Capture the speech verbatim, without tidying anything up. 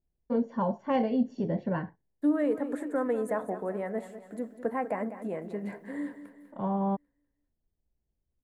这种炒菜的一起的是吧？对，它不是专门一家火锅店，那是不就不太敢点这个。哦，